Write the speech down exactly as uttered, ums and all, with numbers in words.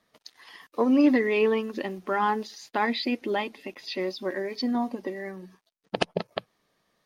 Only the railings and bronze, star-shaped light fixtures were original to the room.